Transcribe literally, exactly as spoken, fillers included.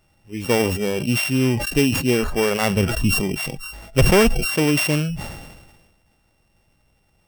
resolve the issue, stay here for another key solution. The fourth solution